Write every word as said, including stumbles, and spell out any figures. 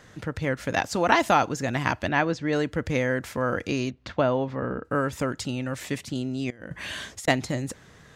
prepared for that. So what I thought was going to happen, I was really prepared for a twelve or, or thirteen or fifteen year sentence.